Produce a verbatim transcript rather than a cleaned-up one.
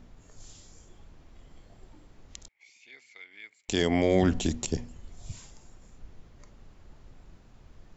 все советские мультики